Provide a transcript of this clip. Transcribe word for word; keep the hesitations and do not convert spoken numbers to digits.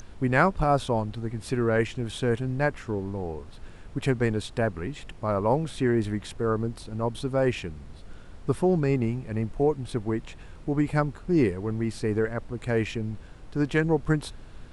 We now pass on to the consideration of certain natural laws, which have been established by a long series of experiments and observations, the full meaning and importance of which will become clear when we see their application to the general principles